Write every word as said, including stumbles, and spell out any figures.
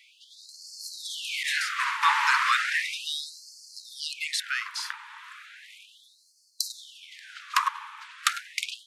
Speeds.